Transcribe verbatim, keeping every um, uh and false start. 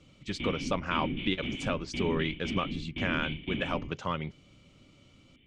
You've just got to somehow be able to tell the story as much as you can with the help of a timing.